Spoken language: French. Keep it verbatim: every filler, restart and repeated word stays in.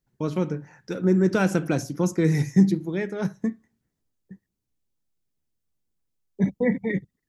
Franchement, toi- toi- mets- mets-toi à sa place. Tu penses que tu pourrais, toi?